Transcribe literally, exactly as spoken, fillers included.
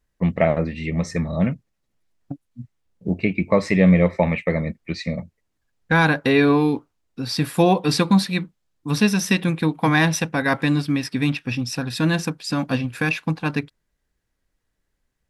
por um prazo de uma semana. O que, que- qual seria a melhor forma de pagamento para o senhor? Cara, eu, se for, se eu conseguir, vocês aceitam que eu comece a pagar apenas no mês que vem? Tipo, a gente seleciona essa opção, a gente fecha o contrato aqui.